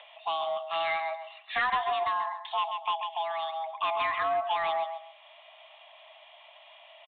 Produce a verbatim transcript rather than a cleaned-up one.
see, and how to handle candy-based feelings and their own feelings.